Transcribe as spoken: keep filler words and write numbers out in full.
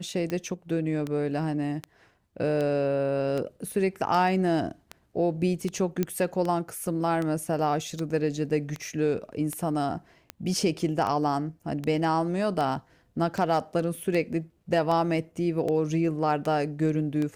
şeyde çok dönüyor böyle hani eee, sürekli aynı o beat'i çok yüksek olan kısımlar mesela aşırı derecede güçlü insana bir şekilde alan hani beni almıyor da nakaratların sürekli devam ettiği ve o reel'larda göründüğü